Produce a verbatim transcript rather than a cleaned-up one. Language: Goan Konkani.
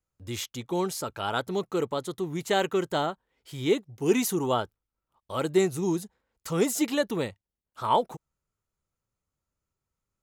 दिश्टीकोण सकारात्मक करपाचो तूं विचार करता ही एक बरी सुरवात. अर्दें झूज थंयच जिखलें तुवें. हांव खूश